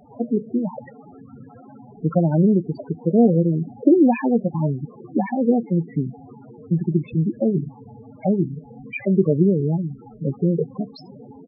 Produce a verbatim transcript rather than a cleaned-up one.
حد يسيح وكان عامل لك استقرار غريب، كل حاجة تتعلم، كل حاجة كانت فيه، انت كنت بتحبيه قوي قوي، مش حب طبيعي يعني، بس ده النفس